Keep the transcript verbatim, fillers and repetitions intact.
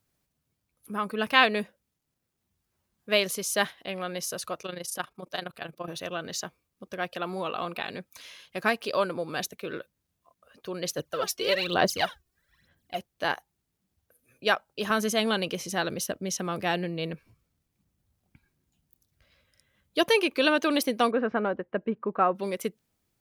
mä oon kyllä käynyt Walesissa, Englannissa, Skotlannissa, mutta en ole käynyt Pohjois-Irlannissa, mutta kaikkialla muualla on käynyt. Ja kaikki on mun mielestä kyllä tunnistettavasti erilaisia. Että, ja ihan siis Englanninkin sisällä, missä, missä mä oon käynyt, niin jotenkin kyllä mä tunnistin ton, kun sä sanoit, että pikkukaupungit. Sitten